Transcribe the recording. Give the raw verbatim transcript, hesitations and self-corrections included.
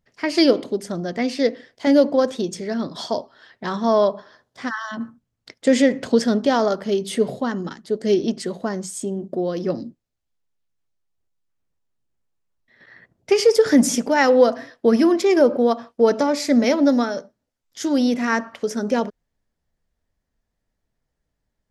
它是有涂层的，但是它那个锅体其实很厚，然后它就是涂层掉了可以去换嘛，就可以一直换新锅用。但是就很奇怪，我我用这个锅，我倒是没有那么注意它涂层掉不。